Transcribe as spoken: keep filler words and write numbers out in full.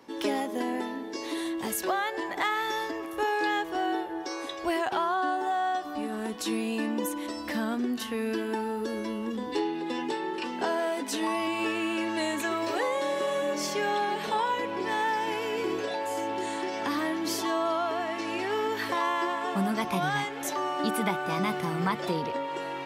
Together as one and forever, where all of your dreams come true. A dream is a wish your heart makes. I'm sure you have. 物語はいつだってあなたを待っている。